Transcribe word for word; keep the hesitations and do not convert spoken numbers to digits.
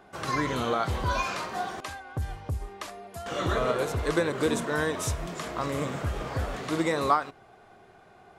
Reading a lot. Uh, it's, it's been a good experience. I mean, we've been getting a lot.